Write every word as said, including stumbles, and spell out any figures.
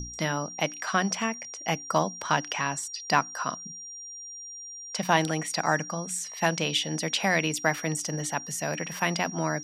know at contact at gulp podcast dot com. To find links to articles, foundations, or charities referenced in this episode, or to find out more